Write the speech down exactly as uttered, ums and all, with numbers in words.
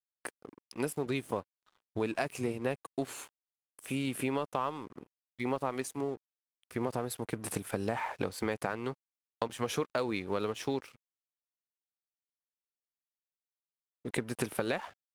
ناس نظيفة، والاكل هناك اوف. في في مطعم في مطعم اسمه في مطعم اسمه كبدة الفلاح، لو سمعت عنه. هو مش مشهور قوي ولا مشهور؟ كبدة الفلاح